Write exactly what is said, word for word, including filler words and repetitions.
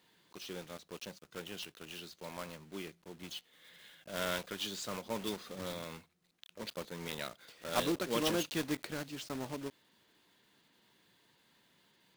uczciwym dla społeczeństwa kradzieży, kradzieży z włamaniem, bujek, pobić, e, kradzieży samochodów, e, uszkodzeń mienia. E, A był taki łączysz... moment, kiedy kradzież samochodów